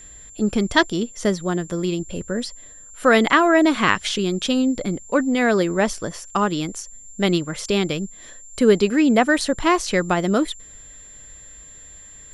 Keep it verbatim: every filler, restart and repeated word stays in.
In Kentucky, says one of the leading papers, for an hour and a half she enchained an ordinarily restless audience, many were standing, to a degree never surpassed here by the most